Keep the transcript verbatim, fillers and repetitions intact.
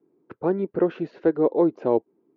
Pani prosi swego ojca o